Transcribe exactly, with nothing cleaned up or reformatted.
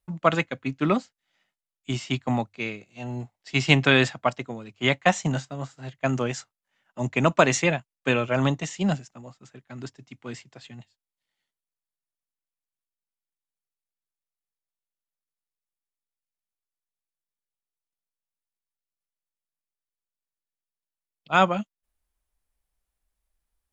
un par de capítulos y sí, como que en, sí siento esa parte como de que ya casi nos estamos acercando a eso, aunque no pareciera, pero realmente sí nos estamos acercando a este tipo de situaciones. Ah, va.